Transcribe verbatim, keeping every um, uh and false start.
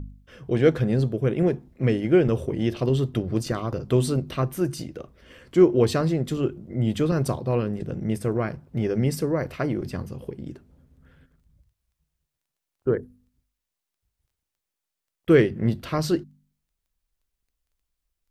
我觉得肯定是不会的，因为每一个人的回忆他都是独家的，都是他自己的。就我相信，就是你就算找到了你的 Mister Right，你的 Mister Right 他也有这样子的回忆的。对，对你他是